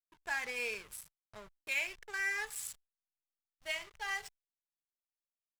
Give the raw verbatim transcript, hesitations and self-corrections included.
pares. Okay, class? Then, class,